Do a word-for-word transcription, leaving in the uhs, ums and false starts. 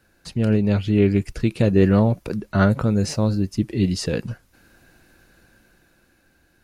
transmettre l'énergie électrique à des lampes à incandescence de type Edison.